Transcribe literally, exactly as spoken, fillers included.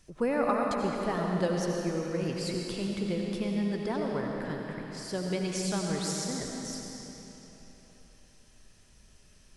Where are to be found those of your race who came to their kin in the Delaware country so many summers since?